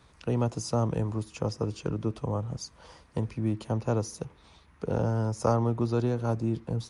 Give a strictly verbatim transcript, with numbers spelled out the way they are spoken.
قیمت سهم امروز چهارصد و چهل و دو تومان هست، یعنی پی بی کمتر از سه. سرمایه گذاری قدیر